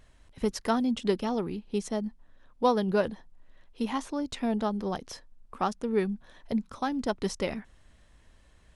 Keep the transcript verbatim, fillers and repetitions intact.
"If it's gone into the gallery," he said, "well and good." He hastily turned on the lights, crossed the room, and climbed up the stair.